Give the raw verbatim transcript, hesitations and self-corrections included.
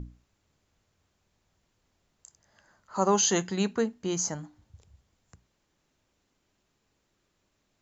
хорошие клипы песен